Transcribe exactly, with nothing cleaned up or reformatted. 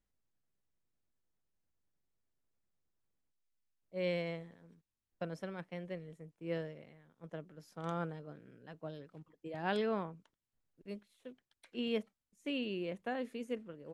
Eh, Conocer más gente en el sentido de otra persona con la cual compartir algo. Y, yo- y es- sí, está difícil porque